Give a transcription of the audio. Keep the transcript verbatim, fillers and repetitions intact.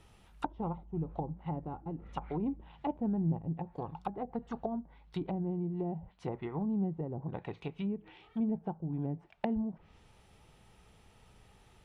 قد شرحت لكم هذا التقويم. أتمنى أن أكون قد أفدتكم. في أمان الله. تابعوني، ما زال هناك الكثير من التقويمات المفيدة.